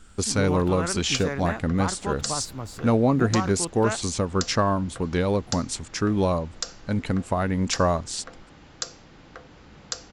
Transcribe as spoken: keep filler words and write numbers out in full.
The sailor loves his ship like a mistress. No wonder he discourses of her charms with the eloquence of true love and confiding trust.